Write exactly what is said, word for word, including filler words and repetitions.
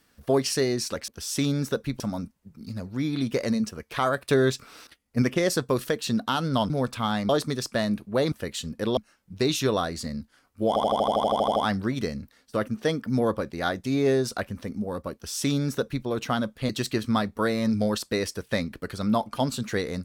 voices, like the scenes that people, someone, you know, really getting into the characters. In the case of both fiction and non, more time allows me to spend way more fiction. It allows visualizing what I'm reading, so I can think more about the ideas, I can think more about the scenes that people are trying to paint. It just gives my brain more space to think because I'm not concentrating